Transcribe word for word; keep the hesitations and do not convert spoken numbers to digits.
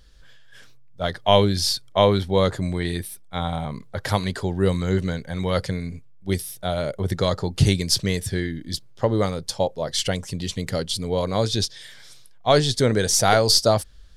like I was I was working with um, a company called Real Movement and working with uh, with a guy called Keegan Smith, who is probably one of the top like strength conditioning coaches in the world. And I was just I was just doing a bit of sales stuff.